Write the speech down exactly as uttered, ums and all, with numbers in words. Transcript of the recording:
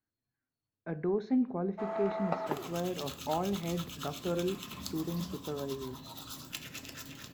A docent qualification is required of all head doctoral student supervisors.